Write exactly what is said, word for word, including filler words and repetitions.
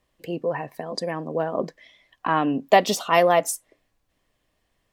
people have felt around the world. Um, that just highlights